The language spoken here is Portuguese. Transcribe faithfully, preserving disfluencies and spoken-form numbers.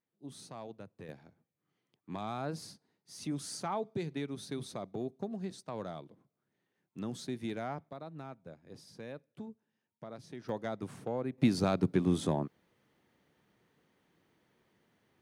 o sal da terra. Mas, se o sal perder o seu sabor, como restaurá-lo? Não servirá para nada, exceto para ser jogado fora e pisado pelos homens.